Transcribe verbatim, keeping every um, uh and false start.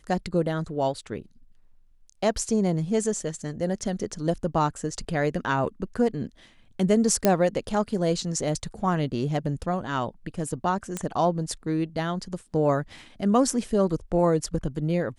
got to go down to Wall Street. Epstein and his assistant then attempted to lift the boxes to carry them out, but couldn't, and then discovered that calculations as to quantity had been thrown out because the boxes had all been screwed down to the floor and mostly filled with boards with a veneer of